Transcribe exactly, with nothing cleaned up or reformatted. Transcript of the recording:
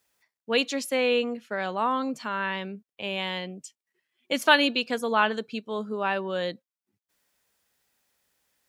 waitressing for a long time. And it's funny because a lot of the people who I would